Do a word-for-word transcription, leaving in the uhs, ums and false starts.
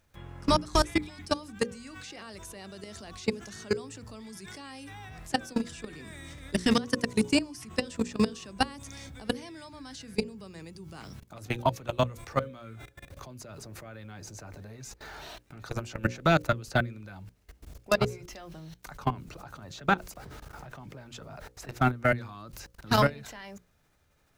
כמו בכל סיפור טוב, בדיוק כשאלכס היה בדרך להגשים את החלום של כל מוזיקאי, צצו מכשולים. לחברת התקליטים הוא סיפר שהוא שומר שבת, אבל הם לא ממש הבינו במה מדובר. I was being offered a lot of promo concerts on Friday nights and Saturdays, and because I'm shomer Shabbat, I was turning them down. What did you tell them? I can't play, I can't, it's Shabbat. I can't play on Shabbat. So they found it very hard. How many times?